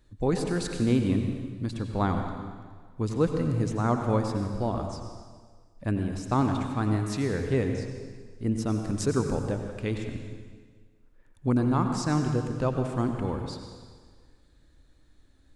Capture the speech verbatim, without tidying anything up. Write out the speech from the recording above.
The boisterous Canadian, Mister Blount, was lifting his loud voice in applause, and the astonished financier his, in some considerable deprecation, when a knock sounded at the double front doors.